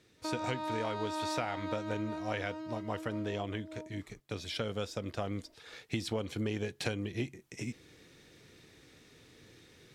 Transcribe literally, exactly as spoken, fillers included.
So hopefully I was for Sam, but then I had like my friend Leon, who who does a show of us sometimes. He's one for me that turned me. He, he,